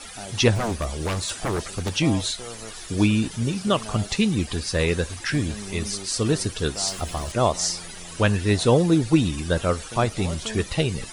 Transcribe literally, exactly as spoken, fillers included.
Jehovah once fought for the Jews, we need not continue to say that the truth is solicitous about us, when it is only we that are fighting to attain it.